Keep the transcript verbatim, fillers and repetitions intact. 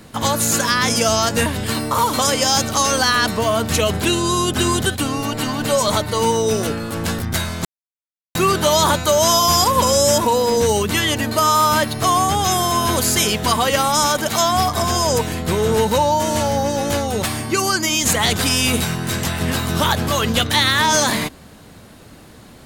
A szájad, a hajad, a lábad csak du-du-du-du dudolható. Dudolható, gyönyörű vagy, ó, szép a hajad, ó, ó, ó, jól nézel ki, hadd mondjam el.